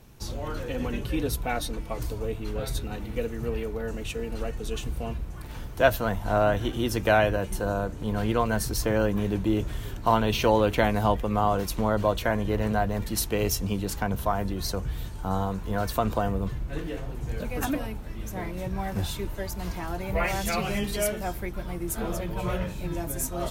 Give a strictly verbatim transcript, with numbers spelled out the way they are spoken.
And when Nikita's passing the puck the way he was tonight, you got to be really aware and make sure you're in the right position for him. Definitely. Uh, he, he's a guy that, uh, you know, you don't necessarily need to be on his shoulder trying to help him out. It's more about trying to get in that empty space, and he just kind of finds you. So, um, you know, it's fun playing with him. Do you guys feel like, sorry, you had more of a shoot-first mentality in the last two games just with how frequently these goals are coming? Maybe that's the solution.